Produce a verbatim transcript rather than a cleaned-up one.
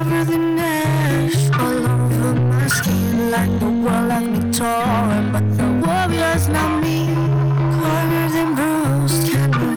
cover the mesh all over my skin, like the world left me torn, but the warrior's not me. Cornered and bruised, can't